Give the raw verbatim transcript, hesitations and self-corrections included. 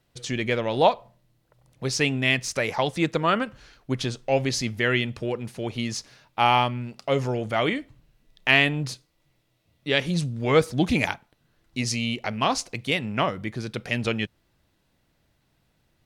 two together a lot. We're seeing Nance stay healthy at the moment, which is obviously very important for his um, overall value. And yeah, he's worth looking at. Is he a must? Again, no, because it depends on your